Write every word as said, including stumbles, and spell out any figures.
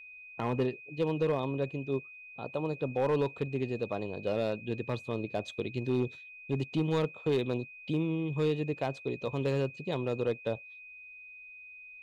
আমাদের যেমন ধরো আমরা কিন্তু আহ, তেমন একটা বড় লক্ষ্যের দিকে যেতে পারি না যারা যদি পার্সোনালি কাজ করি, কিন্তু যদি টিম ওয়ার্ক হয়ে মানে টিম হয়ে যদি কাজ করি তখন দেখা যাচ্ছে কি আমরা ধরো একটা